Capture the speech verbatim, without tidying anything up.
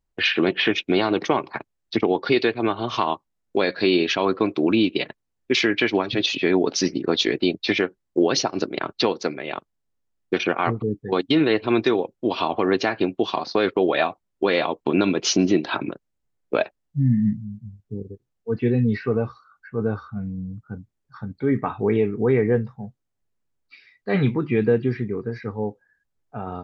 什么是什么样的状态，就是我可以对他们很好，我也可以稍微更独立一点，就是这是完全取决于我自己一个决定，就是我想怎么样就怎么样，就是而对对对。我因为他们对我不好或者说家庭不好，所以说我要我也要不那么亲近他们。对。嗯嗯嗯嗯，对对，我觉得你说的说的很很很对吧？我也我也认同。但你不觉得就是有的时候，呃，